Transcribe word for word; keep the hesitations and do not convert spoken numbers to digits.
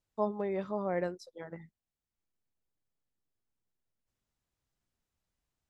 Todos muy viejos eran, señores.